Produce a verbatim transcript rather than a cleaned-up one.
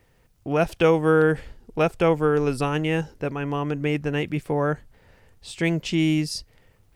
leftover leftover lasagna that my mom had made the night before, string cheese,